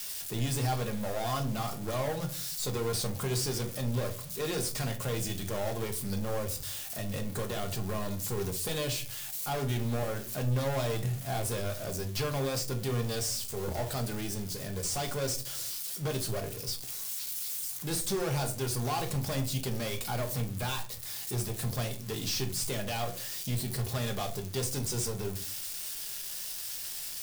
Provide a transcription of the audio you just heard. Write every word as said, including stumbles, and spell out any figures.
They usually have it in Milan, not Rome, so there was some criticism. And look, it is kind of crazy to go all the way from the north and, and go down to Rome for the finish. I would be more annoyed as a as a journalist of doing this for all kinds of reasons and a cyclist, but it's what it is. This tour has, there's a lot of complaints you can make. I don't think that is the complaint that you should stand out. You could complain about the distances of the